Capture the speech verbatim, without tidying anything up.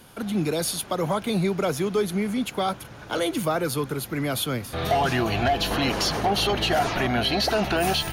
de ingressos para o Rock in Rio Brasil dois mil e vinte e quatro, além de várias outras premiações. Oreo e Netflix vão sortear prêmios instantâneos